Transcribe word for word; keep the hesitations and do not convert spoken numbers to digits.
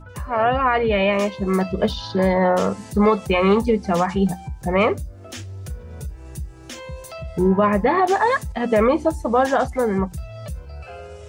حرارة عالية يعني عشان ما تبقاش آه، تموت يعني انتي بتشوحيها. تمام. وبعدها بقى هتعملي صلصة بره اصلا المكرونة.